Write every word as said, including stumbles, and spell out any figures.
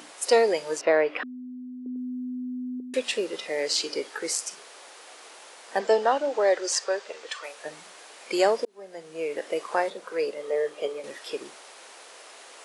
Sterling was very kind. He treated her as she did Christie, and though not a word was spoken between them, the elder women knew that they quite agreed in their opinion of Kitty.